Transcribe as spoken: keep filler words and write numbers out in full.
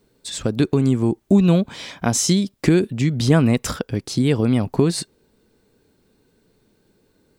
que ce soit de haut niveau ou non, ainsi que du bien-être euh, qui est remis en cause